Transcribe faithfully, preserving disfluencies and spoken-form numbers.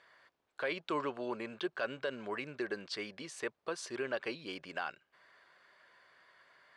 கைதொழுவூ நின்று கந்தன் மொழிந்திடுஞ் செய்தி செப்ப சிறுநகை எய்தினான்.